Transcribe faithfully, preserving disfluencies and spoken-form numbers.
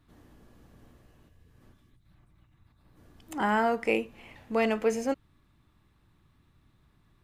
Ah, ok. Bueno, pues eso